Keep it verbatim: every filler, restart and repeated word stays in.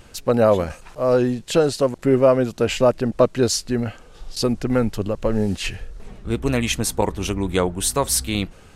Wspaniałe. A i często pływamy tutaj szlakiem papieskim sentymentu dla pamięci. Wypłynęliśmy z portu żeglugi augustowskiej.